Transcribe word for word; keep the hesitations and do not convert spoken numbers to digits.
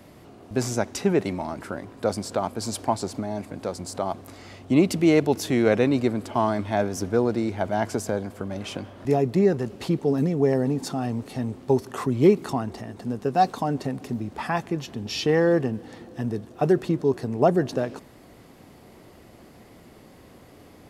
Business activity monitoring doesn't stop. Business process management doesn't stop. You need to be able to, at any given time, have visibility, have access to that information. The idea that people anywhere, anytime can both create content and that that, that content can be packaged and shared and, and that other people can leverage that